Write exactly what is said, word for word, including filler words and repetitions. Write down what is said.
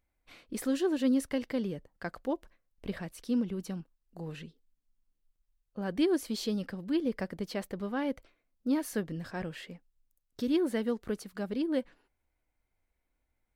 и служил уже несколько лет, как поп приходским людям Гожий. Лады у священников были, как это часто бывает, не особенно хорошие. Кирилл завел против Гаврилы